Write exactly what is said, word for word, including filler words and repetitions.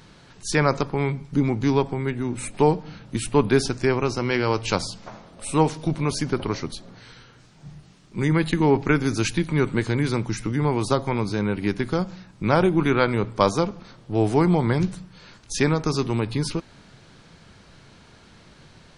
цената би му била помеѓу сто и сто десет евра за мегават час, со вкупно сите трошоци. Но имајќи го во предвид заштитниот механизам кој што го има во Законот за енергетика, на регулираниот пазар, во овој момент цената за домаќинство